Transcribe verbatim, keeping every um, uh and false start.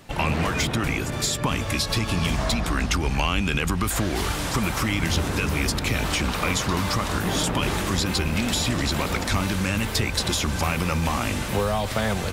On March thirtieth, Spike is taking you deeper into a mine than ever before. From the creators of Deadliest Catch and Ice Road Truckers, Spike presents a new series about the kind of man it takes to survive in a mine. We're all family.